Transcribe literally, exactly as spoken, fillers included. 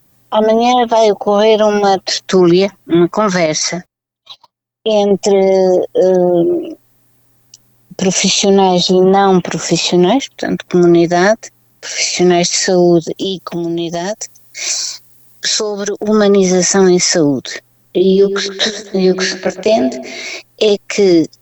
Amanhã vai ocorrer uma tertúlia, uma conversa entre uh, profissionais e não profissionais, portanto comunidade, profissionais de saúde e comunidade, sobre humanização em saúde. E o que, e o que se pretende é que